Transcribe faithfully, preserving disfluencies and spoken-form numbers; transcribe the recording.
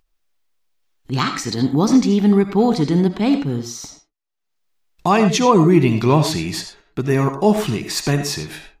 The accident wasn't even reported in the papers. I enjoy reading glossies, but they are awfully expensive.